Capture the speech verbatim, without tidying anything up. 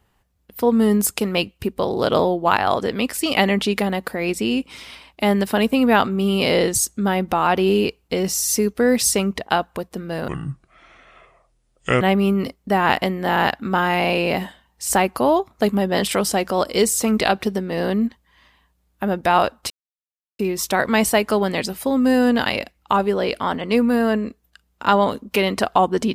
full moons can make people a little wild. It makes the energy kind of crazy. And the funny thing about me is my body is super synced up with the moon. And I mean that in that my cycle, like my menstrual cycle, is synced up to the moon. I'm about to start my cycle when there's a full moon. I ovulate on a new moon. I won't get into all the details